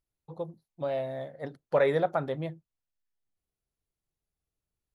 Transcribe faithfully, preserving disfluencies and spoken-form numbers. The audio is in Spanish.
poco, eh, el- por ahí de la pandemia.